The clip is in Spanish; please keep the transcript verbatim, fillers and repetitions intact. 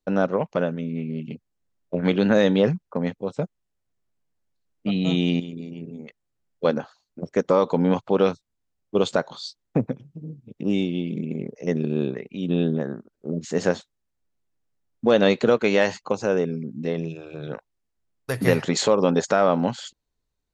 arroz para mi, con mi luna de miel con mi esposa. Ajá. Y bueno, más que todo comimos puros, puros tacos. Y, el, y el- esas, bueno, y creo que ya es cosa del, del, ¿De qué? del resort donde estábamos.